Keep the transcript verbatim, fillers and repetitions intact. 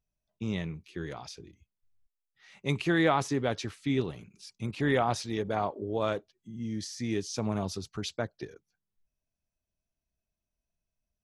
in curiosity. In curiosity about your feelings, in curiosity about what you see as someone else's perspective.